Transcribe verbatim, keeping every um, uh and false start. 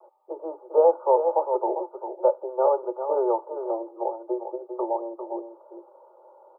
It is therefore possible that the known material contains more species belonging to